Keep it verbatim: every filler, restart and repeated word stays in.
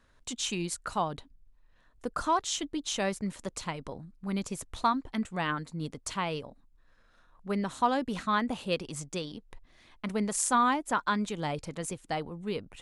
To choose cod. The cod should be chosen for the table when it is plump and round near the tail, when the hollow behind the head is deep, and when the sides are undulated as if they were ribbed.